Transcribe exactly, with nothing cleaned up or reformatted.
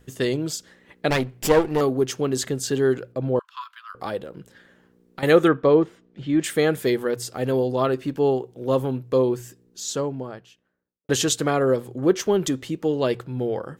things, and I don't know which one is considered a more popular item. I know they're both huge fan favorites. I know a lot of people love them both so much. It's just a matter of which one do people like more.